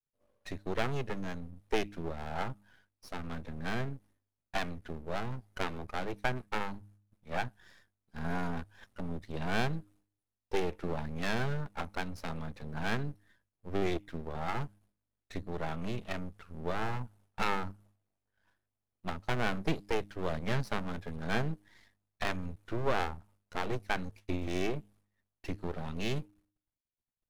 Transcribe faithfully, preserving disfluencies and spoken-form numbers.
dikurangi dengan T dua sama dengan M dua kamu kalikan A, ya. Nah, kemudian T dua nya akan sama dengan W dua dikurangi M dua A. Maka nanti T dua nya sama dengan M dua kalikan G dikurangi